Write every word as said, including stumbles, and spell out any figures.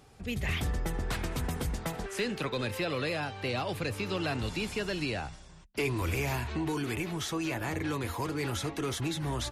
Vital. Centro Comercial Olea te ha ofrecido la noticia del día. En Olea volveremos hoy a dar lo mejor de nosotros mismos